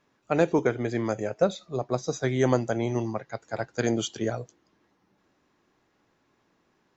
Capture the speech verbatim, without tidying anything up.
En èpoques més immediates, la plaça seguia mantenint un marcat caràcter industrial.